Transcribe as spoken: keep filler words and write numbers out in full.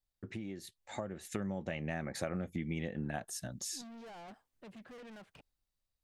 entropy is part of thermodynamics. I don't know if you mean it in that sense. Yeah, if you create enough